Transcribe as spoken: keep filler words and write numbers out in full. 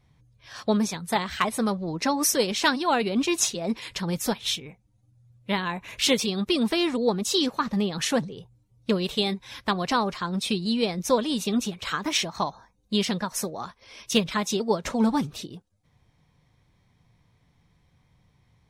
我们想在孩子们五周岁上幼儿园之前成为钻石。然而事情并非如我们计划的那样顺利。有一天，当我照常去医院做例行检查的时候，医生告诉我，检查结果出了问题。